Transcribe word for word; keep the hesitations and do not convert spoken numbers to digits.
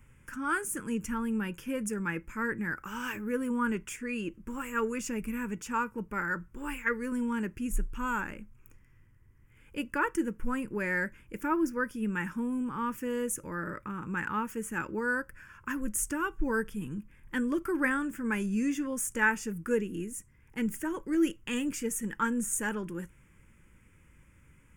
constantly telling my kids or my partner, oh, I really want a treat. Boy, I wish I could have a chocolate bar. Boy, I really want a piece of pie. It got to the point where if I was working in my home office or uh, my office at work, I would stop working and look around for my usual stash of goodies and felt really anxious and unsettled with